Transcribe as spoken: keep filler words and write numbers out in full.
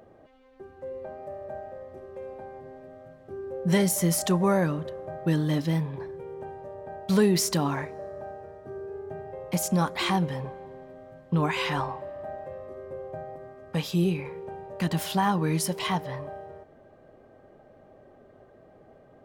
This is the world we live in. Blue Star. It's not heaven nor hell. But here got the flowers of heaven.